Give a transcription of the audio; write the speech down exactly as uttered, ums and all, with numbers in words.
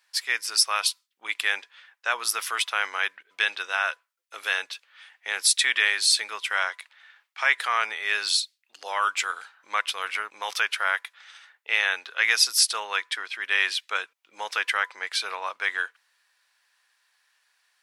Cascades this last weekend. That was the first time I'd been to that event, and it's two days, single track. PyCon is larger, much larger, multi-track, and I guess it's still like two or three days, but multi-track makes it a lot bigger.